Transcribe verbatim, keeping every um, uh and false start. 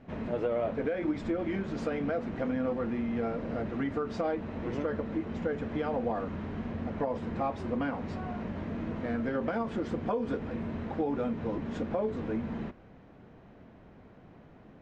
Is that right? Today we still use the same method coming in over the, uh, at the refurb site. We stretch a, stretch a piano wire across the tops of the mounts. And their mounts are supposedly, quote unquote, supposedly